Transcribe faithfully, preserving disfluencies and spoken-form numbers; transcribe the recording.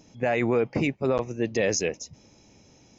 They were people of the desert.